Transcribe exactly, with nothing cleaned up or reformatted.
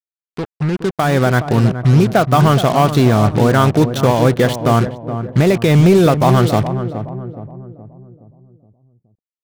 Nykypäivänä, kun mitä tahansa asiaa voidaan kutsua oikeastaan melkein millä tahansa